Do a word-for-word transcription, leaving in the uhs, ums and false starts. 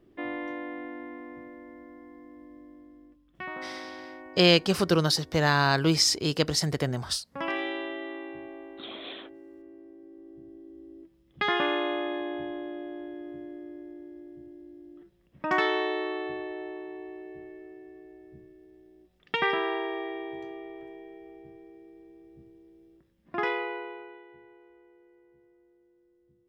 Eh, ¿Qué futuro nos espera, Luis, y qué presente tenemos?